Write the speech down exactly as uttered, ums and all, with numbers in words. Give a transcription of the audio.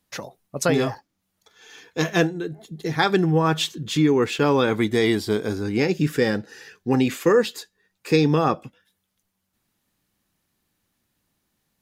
I'll tell you yeah. that. And having watched Gio Urshela every day as a, as a Yankee fan, when he first came up,